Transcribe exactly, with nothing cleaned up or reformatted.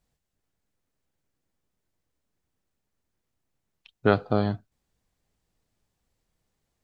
Ya está bien.